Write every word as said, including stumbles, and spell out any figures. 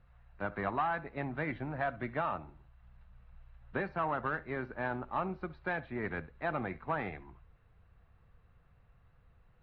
that the Allied invasion had begun. This, however, is an unsubstantiated enemy claim.